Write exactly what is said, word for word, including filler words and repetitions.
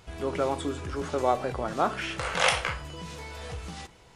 Donc la ventouse, je vous ferai voir après comment elle marche.